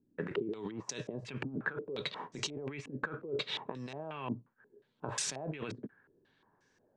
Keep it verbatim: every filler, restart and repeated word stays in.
the Keto Reset Instant Pot Cookbook, the Keto Reset Cookbook, and now a fabulous